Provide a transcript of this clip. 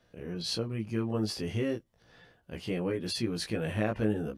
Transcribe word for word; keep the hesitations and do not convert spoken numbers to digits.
There's so many good ones to hit. I can't wait to see what's going to happen in the